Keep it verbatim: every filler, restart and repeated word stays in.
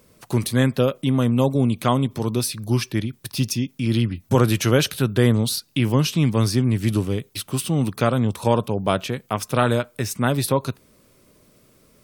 В континента има и много уникални по рода си гущери, птици и риби. Поради човешката дейност и външни инвазивни видове, изкуствено докарани от хората обаче, Австралия е с най-високата